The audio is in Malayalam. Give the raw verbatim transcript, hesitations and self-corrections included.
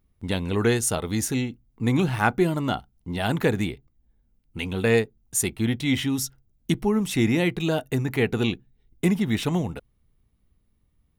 ഞങ്ങളുടെ സർവീസിൽ നിങ്ങൾ ഹാപ്പിയാണെന്നാ ഞാൻ കരുതിയേ. നിങ്ങൾടെ സെക്യൂരിറ്റി ഇഷ്യൂസ് ഇപ്പോഴും ശരിയായിട്ടില്ല എന്ന് കേട്ടതിൽ എനിക്ക് വിഷമമുണ്ട്.